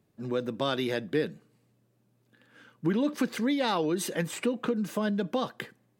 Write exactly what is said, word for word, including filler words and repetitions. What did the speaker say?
and where the body had been. We looked for three hours and still couldn't find the buck.